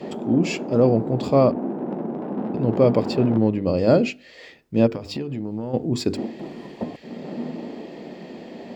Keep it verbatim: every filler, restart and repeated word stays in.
se couche, alors on comptera non pas à partir du moment du mariage, mais à partir du moment où cette